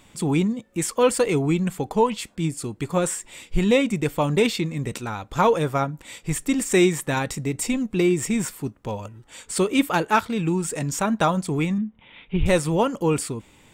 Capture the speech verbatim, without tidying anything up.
This win is also a win for Coach Pitso because he laid the foundation in the club. However, he still says that the team plays his football. So if Al Ahly lose and Sundowns win, he has won also.